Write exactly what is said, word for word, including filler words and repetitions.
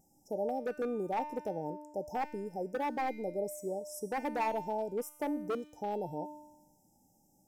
शरणागतिं निराकृतवान्। तथापि हैदराबाद् नगरस्य सुबहदारः रुस्तम् दिल् खानः